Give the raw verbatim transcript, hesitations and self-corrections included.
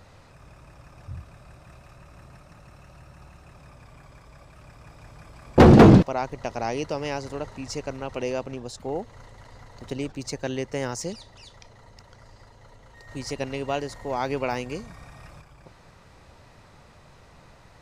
पर आके टकरा गई, तो हमें यहाँ से थोड़ा पीछे करना पड़ेगा अपनी बस को। तो चलिए पीछे कर लेते हैं यहाँ से। पीछे करने के बाद इसको आगे बढ़ाएंगे।